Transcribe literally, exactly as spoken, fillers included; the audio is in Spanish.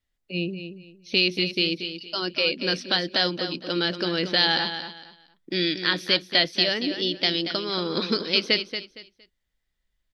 Sí, sí, sí, sí, sí. Como que nos falta un poquito más como esa mm, aceptación y también como ese